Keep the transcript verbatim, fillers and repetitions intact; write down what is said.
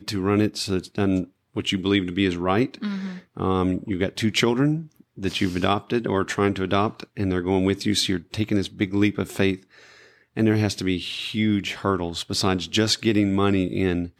to run it, so it's done what you believe to be is right. Mm-hmm. Um, you've got two children that you've adopted or trying to adopt, and they're going with you. So you're taking this big leap of faith, and there has to be huge hurdles besides just getting money in